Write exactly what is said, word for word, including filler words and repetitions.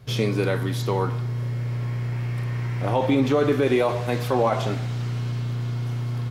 machines that I've restored. I hope you enjoyed the video. Thanks for watching.